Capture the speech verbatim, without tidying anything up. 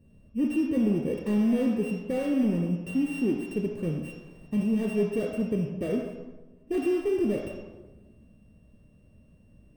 Would you believe it, I made this very morning two suits to the prince, and he has rejected them both? What do you think of it?